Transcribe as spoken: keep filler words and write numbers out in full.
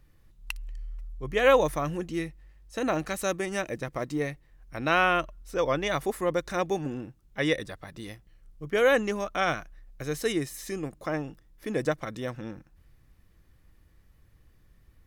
Obiara wɔ fa ahodie sɛ n'ankasa benya agyapadeɛ anaa sɛ ɔne afoforo bɛka abɔmu ayɛ agyapadeɛ. Obiara nni hɔ a ɛsɛ sɛ yesi no kwan fi n'agyapadeɛ ho.